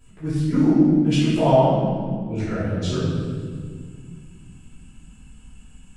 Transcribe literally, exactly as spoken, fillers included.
With you, Mister Fogg, was her answer.